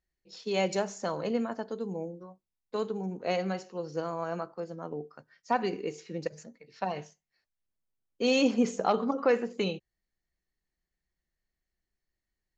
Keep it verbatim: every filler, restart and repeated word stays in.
que é de ação. Ele mata todo mundo, todo mundo, é uma explosão, é uma coisa maluca. Sabe esse filme de ação que ele faz? Isso, alguma coisa assim.